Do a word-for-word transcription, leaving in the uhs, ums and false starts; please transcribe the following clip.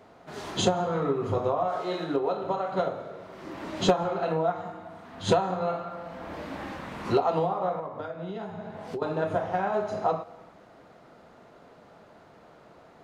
شهر الفضائل والبركات، شهر الأنواح، شهر الأنوار الربانية والنفحات